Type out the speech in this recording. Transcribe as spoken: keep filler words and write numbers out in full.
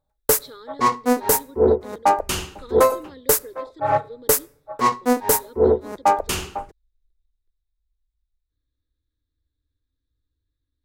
చాలా మంది బాలీవుడ్ నటులను కార్యక్రమాల్లో ప్రదర్శన ఇవ్వమని మాఫియా బలవంతపెడుతుంది.